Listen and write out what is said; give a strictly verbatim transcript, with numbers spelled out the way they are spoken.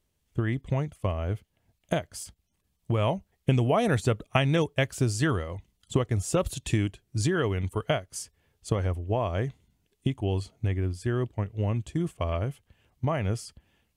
three point five x. Well, in the y-intercept, I know x is zero, so I can substitute zero in for x. So I have y equals negative zero point one two five minus